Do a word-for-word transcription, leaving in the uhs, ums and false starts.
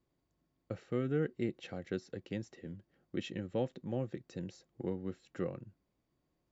A further eight charges against him, which involved more victims, were withdrawn.